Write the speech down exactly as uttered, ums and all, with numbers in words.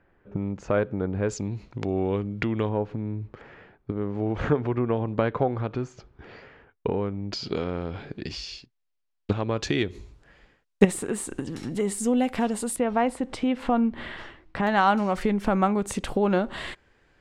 Zeiten in Hessen, wo du noch auf dem, wo, wo du noch einen Balkon hattest und äh, ich einen Hammer-Tee. Das ist, das ist so lecker. Das ist der weiße Tee von, keine Ahnung, auf jeden Fall Mango-Zitrone.